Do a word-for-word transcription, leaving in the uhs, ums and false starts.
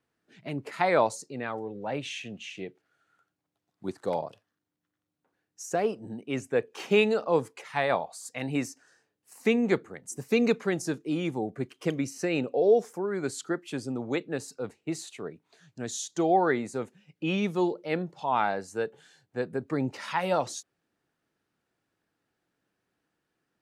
and chaos in our relationship with God. Satan is the king of chaos, and his fingerprints, the fingerprints of evil, can be seen all through the scriptures and the witness of history. You know, stories of evil empires that, that, that bring chaos